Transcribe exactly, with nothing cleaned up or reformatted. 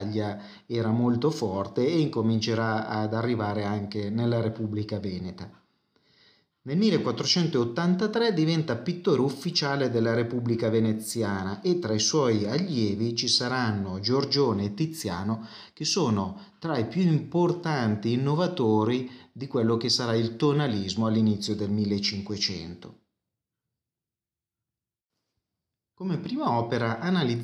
era molto forte e incomincerà ad arrivare anche nella Repubblica Veneta. Nel millequattrocentottantatré diventa pittore ufficiale della Repubblica Veneziana e tra i suoi allievi ci saranno Giorgione e Tiziano, che sono tra i più importanti innovatori di quello che sarà il tonalismo all'inizio del millecinquecento. Come prima opera analizziamo